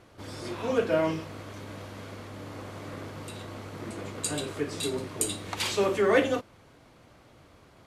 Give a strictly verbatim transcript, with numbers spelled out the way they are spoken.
You hold it down, and it fits your code. So if you're writing up